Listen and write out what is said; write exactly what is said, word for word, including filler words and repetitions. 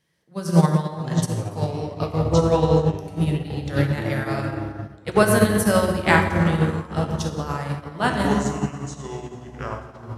was normal and typical of a rural community during that era. It wasn't until the afternoon of July eleventh